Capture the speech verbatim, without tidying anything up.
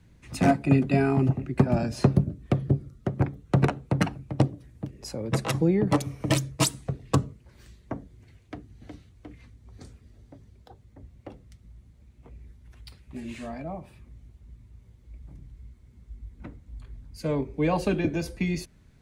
tacking it down because so it's clear. And then dry it off. So we also did this piece